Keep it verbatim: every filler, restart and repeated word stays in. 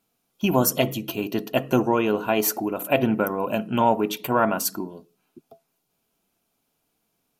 He was educated at the Royal High School of Edinburgh and Norwich Grammar School.